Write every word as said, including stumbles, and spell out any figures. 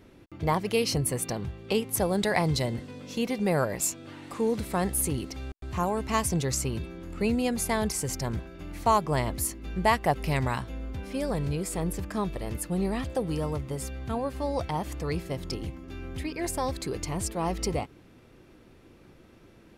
navigation system, eight-cylinder engine, heated mirrors, cooled front seat, power passenger seat, premium sound system, fog lamps, backup camera. Feel a new sense of confidence when you're at the wheel of this powerful F three fifty. Treat yourself to a test drive today.